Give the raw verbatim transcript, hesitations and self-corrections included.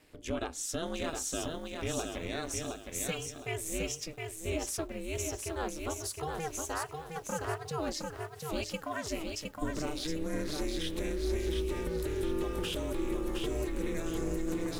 de oração e ação pela criança. Sim, existe. E é sobre isso que nós vamos conversar no programa de hoje. Fique com a gente. O Brasil existe, vamos chorar, criança.